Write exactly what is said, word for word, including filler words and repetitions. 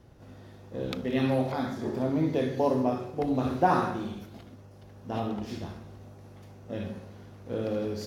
Eh, veniamo anzi letteralmente bombardati dalla pubblicità. Eh, eh,